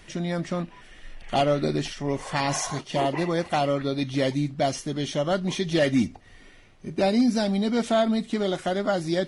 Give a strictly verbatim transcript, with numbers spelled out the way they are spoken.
چونی هم چون قراردادش رو فسخ کرده باید قرارداد جدید بسته بشود، میشه جدید. در این زمینه بفرمایید که بالاخره وضعیت